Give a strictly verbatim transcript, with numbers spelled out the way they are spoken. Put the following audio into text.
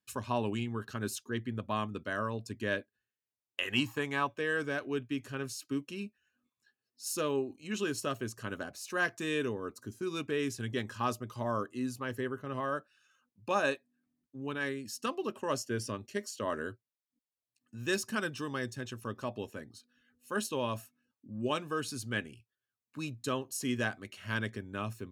for Halloween, we're kind of scraping the bottom of the barrel to get anything out there that would be kind of spooky. So usually the stuff is kind of abstracted or it's Cthulhu based. And again, cosmic horror is my favorite kind of horror. But when I stumbled across this on Kickstarter, this kind of drew my attention for a couple of things. First off, one versus many. We don't see that mechanic enough in